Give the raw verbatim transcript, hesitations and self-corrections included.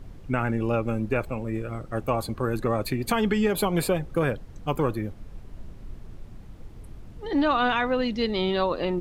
nine eleven. Definitely our, our thoughts and prayers go out to you. Tanya B, you have something to say? Go ahead. I'll throw it to you. No, I really didn't, you know, and